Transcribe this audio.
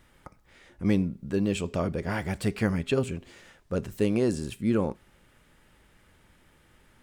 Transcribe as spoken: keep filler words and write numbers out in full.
I mean, the initial thought would be like, I got to take care of my children. But the thing is, is if you don't